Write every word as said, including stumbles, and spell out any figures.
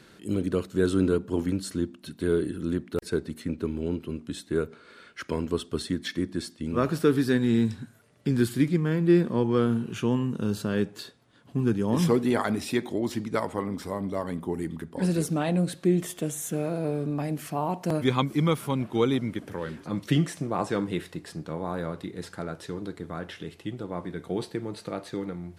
immer gedacht, wer so in der Provinz lebt, der lebt derzeitig hinterm Mond und bis der spannt, was passiert, steht das Ding. Wackersdorf ist eine Industriegemeinde, aber schon äh, seit hundert Jahren. Es sollte ja eine sehr große Wiederaufforderungsanlage in Gorleben gebaut werden. Also das Meinungsbild, dass äh, mein Vater... Wir haben immer von Gorleben geträumt. Am Pfingsten war es ja am heftigsten. Da war ja die Eskalation der Gewalt schlechthin. Da war wieder Großdemonstration am